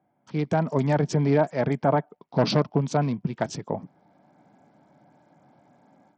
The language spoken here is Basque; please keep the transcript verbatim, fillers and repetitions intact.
Egietan oinarritzen dira herritarrak kosorkuntzan inplikatzeko.